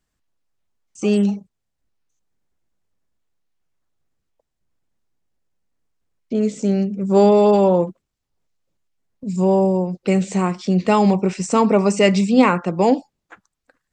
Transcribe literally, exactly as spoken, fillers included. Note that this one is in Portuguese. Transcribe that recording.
Sim, sim, sim. Vou, vou pensar aqui então uma profissão para você adivinhar, tá bom?